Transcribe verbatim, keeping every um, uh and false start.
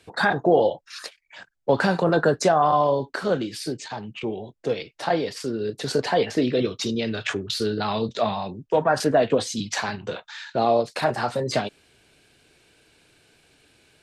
我看过，我看过那个叫克里斯餐桌，对，他也是，就是他也是一个有经验的厨师，然后呃，多半是在做西餐的，然后看他分享。